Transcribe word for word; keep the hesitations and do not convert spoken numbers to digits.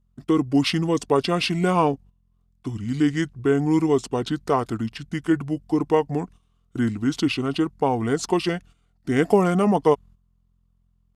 तर बशीन वचपाचें आशिल्लें हांव. तरी लेगीत बेंगळूर वचपाची तातडीची तिकेट बूक करपाक म्हूण रेल्वे स्टेशनाचेर पावलेंच कशें तें कळेंना म्हाका.